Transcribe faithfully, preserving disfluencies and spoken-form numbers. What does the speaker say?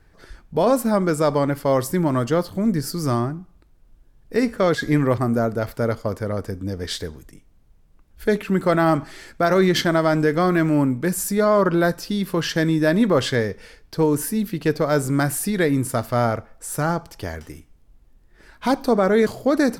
باز هم به زبان فارسی مناجات خوندی سوزان؟ ای کاش این رو هم در دفتر خاطراتت نوشته بودی. فکر میکنم برای شنوندگانمون بسیار لطیف و شنیدنی باشه توصیفی که تو از مسیر این سفر ثبت کردی. حتی برای خودت